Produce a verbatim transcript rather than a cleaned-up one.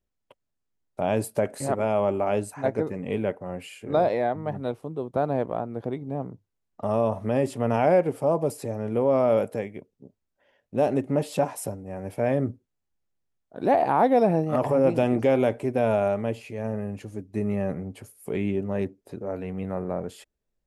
عايز يا تاكسي عم بقى ولا عايز احنا حاجة كده. تنقلك مش؟ لا يا عم، احنا الفندق بتاعنا هيبقى عند خليج نعمة. اه ماشي، ما انا عارف، اه بس يعني اللي هو تأج... لا نتمشى احسن يعني، فاهم؟ لا عجلة هت- ناخدها هتنجز. دنجلة كده ماشي يعني، نشوف الدنيا، نشوف ايه نايت على اليمين ولا على الشمال.